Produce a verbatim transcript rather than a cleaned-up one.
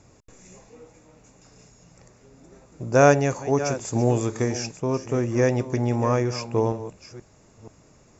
даня хочет с музыкой что то я не понимаю что